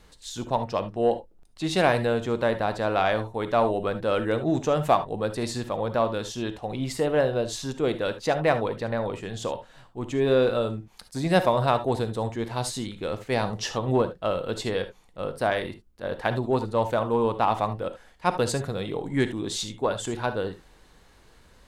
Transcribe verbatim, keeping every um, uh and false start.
实况转播。接下来呢，就带大家来回到我们的人物专访。我们这次访问到的是统一 七 eleven 狮队的江亮伟，江亮伟选手。我觉得，嗯，子敬在访问他的过程中，觉得他是一个非常沉稳，呃，而且呃，在呃谈吐过程中非常落落大方的。他本身可能有阅读的习惯，所以他的